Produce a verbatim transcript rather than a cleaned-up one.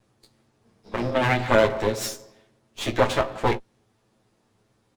When Mary heard this, she got up quickly